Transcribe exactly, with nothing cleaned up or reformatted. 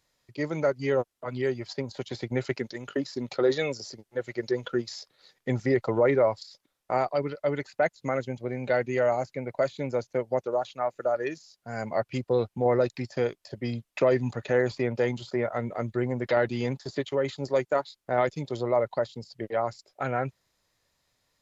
given that year on year you've seen such a significant increase in collisions, a significant increase in vehicle write-offs, uh, I would I would expect management within Gardaí are asking the questions as to what the rationale for that is. Um, are people more likely to, to be driving precariously and dangerously and, and bringing the Gardaí into situations like that? Uh, I think there's a lot of questions to be asked and answered.